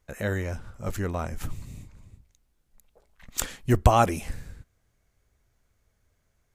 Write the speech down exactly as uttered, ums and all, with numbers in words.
area of your life. Your body.